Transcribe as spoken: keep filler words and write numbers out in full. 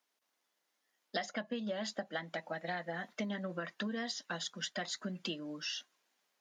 Les capelles, de planta quadrada, tenen obertures als costats contigus.